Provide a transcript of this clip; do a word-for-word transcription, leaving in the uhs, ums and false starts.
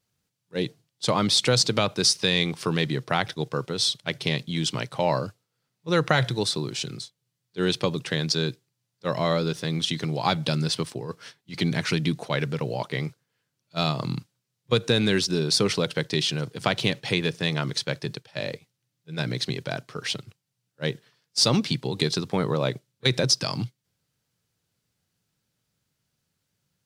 right? So I'm stressed about this thing for maybe a practical purpose. I can't use my car. Well, there are practical solutions. There is public transit. There are other things you can, I've done this before. You can actually do quite a bit of walking. Um, but then there's the social expectation of if I can't pay the thing I'm expected to pay, then that makes me a bad person, right? Some people get to the point where like, wait, that's dumb.